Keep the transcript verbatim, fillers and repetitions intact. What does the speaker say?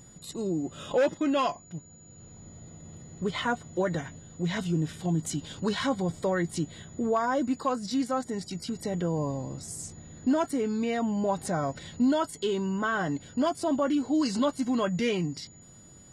to open up. We have order. We have uniformity. We have authority. Why? Because Jesus instituted us. Not a mere mortal. Not a man. Not somebody who is not even ordained.